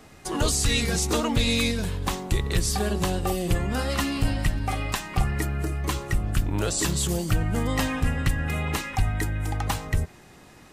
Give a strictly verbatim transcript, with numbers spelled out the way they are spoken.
No sigas dormida, que es verdadero. Ay, no es un sueño, no.